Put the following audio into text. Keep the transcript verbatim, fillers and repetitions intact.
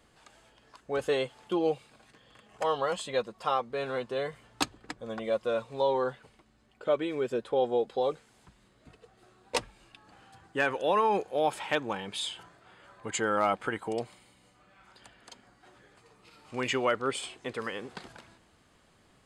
with a dual armrest. You got the top bin right there, and then you got the lower cubby with a twelve volt plug. You have auto off headlamps, which are uh, pretty cool. Windshield wipers, intermittent.